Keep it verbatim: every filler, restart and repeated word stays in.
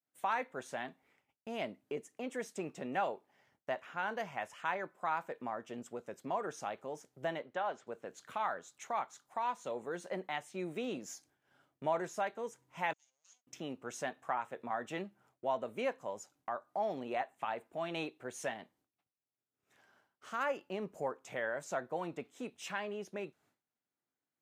five percent. And it's interesting to note that Honda has higher profit margins with its motorcycles than it does with its cars, trucks, crossovers, and S U Vs. Motorcycles have eighteen percent profit margin, while the vehicles are only at five point eight percent. High import tariffs are going to keep Chinese-made